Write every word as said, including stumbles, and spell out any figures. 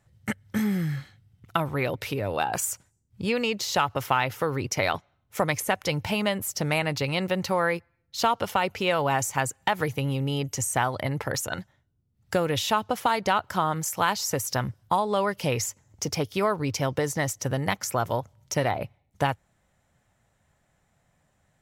A real P O S. You need Shopify for retail. From accepting payments to managing inventory, Shopify P O S has everything you need to sell in person. Go to shopify.com slash system, all lowercase, to take your retail business to the next level today. That's